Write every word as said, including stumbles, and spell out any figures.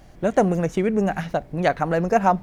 แล้วแต่มึงในชีวิตมึงอะสัตว์มึงอยากทำอะไรมึงก็ทำ